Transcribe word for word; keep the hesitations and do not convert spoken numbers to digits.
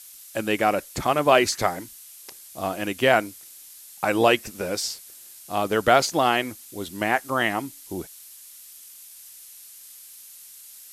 and they got a ton of ice time. Uh, and again, I liked this. Uh, their best line was Matt Graham, who